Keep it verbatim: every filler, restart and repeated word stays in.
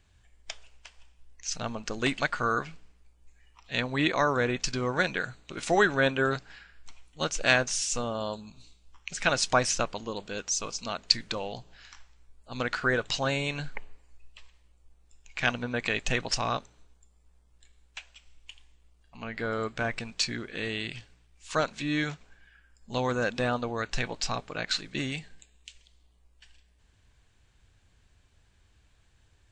So I'm going to delete my curve, and we are ready to do a render. But before we render, let's add some, let's kind of spice it up a little bit so it's not too dull. I'm going to create a plane, kind of mimic a tabletop. I'm going to go back into a front view, lower that down to where a tabletop would actually be.